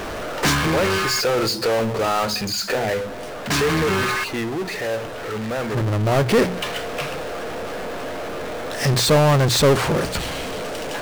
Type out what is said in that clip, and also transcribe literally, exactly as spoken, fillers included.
When he saw the storm clouds in the sky, Jacob wished he would have remembered. I'm going to mark it. And so on and so forth.